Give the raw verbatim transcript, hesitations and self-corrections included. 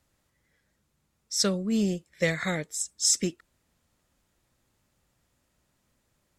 So we their hearts speak